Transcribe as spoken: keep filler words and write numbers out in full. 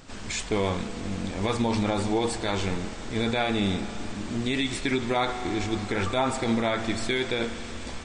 что возможен развод, скажем. Иногда они не регистрируют брак, живут в гражданском браке. Все это